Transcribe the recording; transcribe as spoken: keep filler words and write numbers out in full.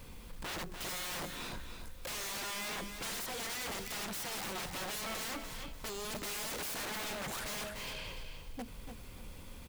a la academia y de ser una mujer